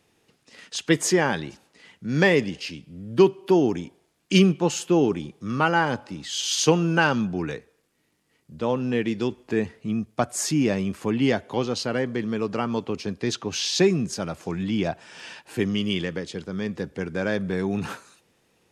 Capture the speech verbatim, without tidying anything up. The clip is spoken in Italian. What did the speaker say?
Speziali, medici, dottori, impostori, malati, sonnambule, donne ridotte in pazzia, in follia. Cosa sarebbe il melodramma ottocentesco senza la follia femminile? Beh, certamente perderebbe un